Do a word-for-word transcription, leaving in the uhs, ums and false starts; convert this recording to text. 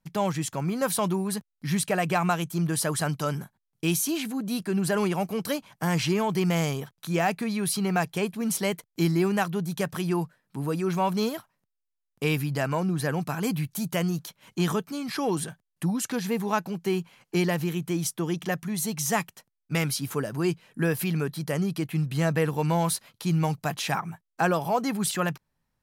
temps jusqu'en mille neuf cent douze, jusqu'à la gare maritime de Southampton. Et si je vous dis que nous allons y rencontrer un géant des mers qui a accueilli au cinéma Kate Winslet et Leonardo DiCaprio, vous voyez où je veux en venir ? Évidemment, nous allons parler du Titanic. Et retenez une chose, tout ce que je vais vous raconter est la vérité historique la plus exacte. Même s'il faut l'avouer, le film Titanic est une bien belle romance qui ne manque pas de charme. Alors rendez-vous sur la...